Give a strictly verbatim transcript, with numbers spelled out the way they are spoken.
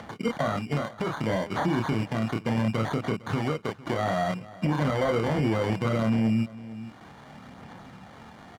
Um, you know, first of all, the suicide concept on does such a terrific job. We're going to let it anyway, but I mean,